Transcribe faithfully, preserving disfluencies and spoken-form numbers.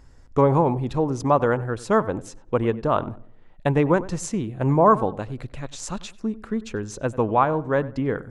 Going home, he told his mother and her servants what he had done, and they went to see and marveled that he could catch such fleet creatures as the wild red deer.